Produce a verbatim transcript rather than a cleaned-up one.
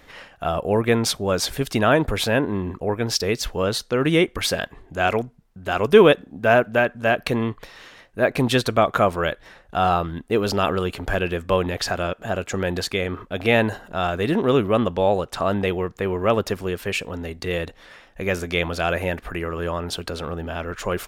Uh, Oregon's was fifty-nine percent, and Oregon State's was thirty-eight percent. That'll that'll do it. That that that can that can just about cover it. Um, it was not really competitive. Bo Nix had a had a tremendous game again. Uh, they didn't really run the ball a ton. They were they were relatively efficient when they did. I guess the game was out of hand pretty early on, so it doesn't really matter. Troy